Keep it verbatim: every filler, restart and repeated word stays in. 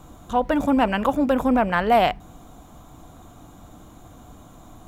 เขาเป็นคนแบบนั้นก็คงเป็นคนแบบนั้นแหละ